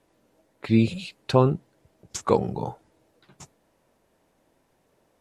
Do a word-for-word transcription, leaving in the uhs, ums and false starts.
Crichton, Congo.